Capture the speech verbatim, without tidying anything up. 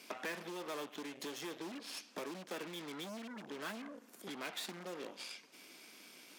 La pèrdua de l'autorització d'ús per un termini mínim d'un any i màxim de dos.